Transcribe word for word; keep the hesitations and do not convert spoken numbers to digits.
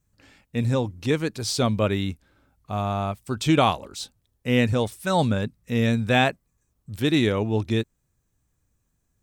and he'll give it to somebody uh, for two dollars, and he'll film it, and that video will get